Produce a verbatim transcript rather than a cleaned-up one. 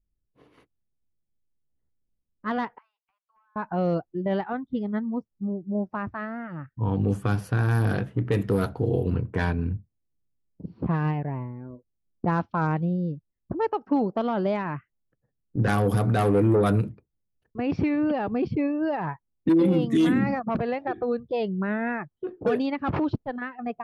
อะไรเออเดอะไลออนคิงอันนั้นมูสมูมูฟาซ่าอ๋อมูฟาซ่าที่เป็นตัวโกงเหมือนกันใช่แล้วจาฟานี่ทำไมตอบถูกตลอดเลยอ่ะเดาครับเดาล้วนไม่เชื่อไม่เชื่อๆจริงเก่งจริงมากอะพอไปเล่นการ์ตูนเก่งมากวันนี้นะคะผู้ชนะใน